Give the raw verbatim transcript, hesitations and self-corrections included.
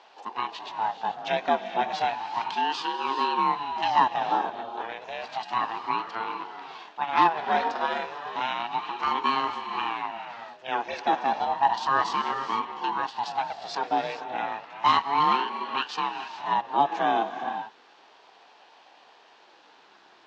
Jacob, like I said, can you see you later? He's out there loving it. He's just having a great time. When you're having a great time, and you're competitive, and, you know, he's got that little bit of sauce in him that he wants to stick up to somebody, uh, that really makes him an ultra, uh,